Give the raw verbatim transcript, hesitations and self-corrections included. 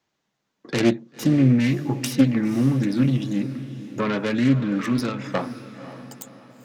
Elle est inhumée au pied du mont des Oliviers, dans la vallée de Josaphat.